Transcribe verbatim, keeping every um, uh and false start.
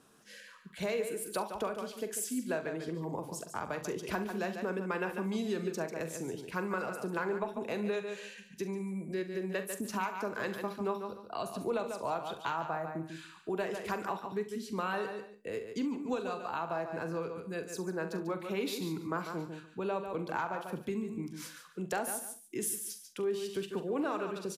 okay, es ist doch deutlich flexibler, wenn ich im Homeoffice arbeite. Ich kann vielleicht mal mit meiner Familie Mittag essen. Ich kann mal aus dem langen Wochenende den, den, den letzten Tag dann einfach noch aus dem Urlaubsort arbeiten. Oder ich kann auch wirklich mal äh, im Urlaub arbeiten, also eine sogenannte Workation machen, Urlaub und Arbeit verbinden. Und das ist durch, durch Corona oder durch das